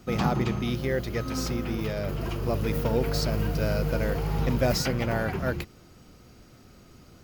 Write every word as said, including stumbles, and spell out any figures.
Happy to be here to get to see the uh, lovely folks and uh, that are investing in our, our